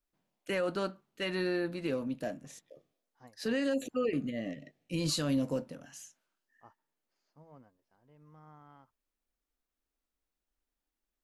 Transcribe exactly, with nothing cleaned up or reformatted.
て踊ってるビデオを見たんですよ。はいはい。それがすごいね、印象に残ってます。あ、そうなんです。あれ、まあ、